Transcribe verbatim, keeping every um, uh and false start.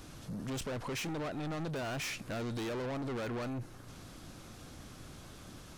just by pushing the button in on the dash, either the yellow one or the red one.